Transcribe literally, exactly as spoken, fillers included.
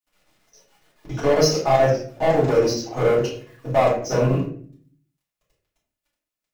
Because I've always heard about them.